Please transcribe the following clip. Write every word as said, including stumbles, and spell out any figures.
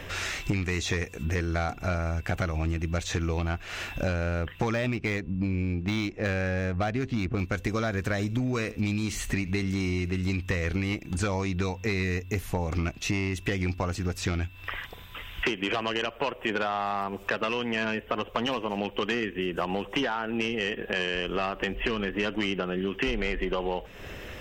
invece della uh, Catalogna, di Barcellona. Uh, polemiche mh, di uh, vario tipo, in particolare tra i due ministri degli, degli interni, Zoido e, e Forn. Ci spieghi un po' la situazione? Sì, diciamo che i rapporti tra Catalogna e Stato spagnolo sono molto tesi da molti anni e eh, la tensione si acuita negli ultimi mesi dopo